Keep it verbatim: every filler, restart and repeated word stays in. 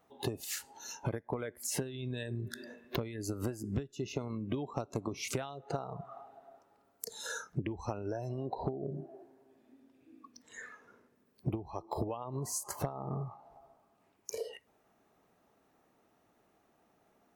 motyw rekolekcyjny to jest wyzbycie się ducha tego świata, ducha lęku, ducha kłamstwa,